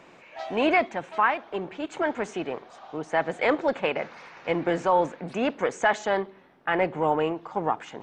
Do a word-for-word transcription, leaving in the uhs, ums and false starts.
needed to fight impeachment proceedings. Rousseff is implicated in Brazil's deep recession and a growing corruption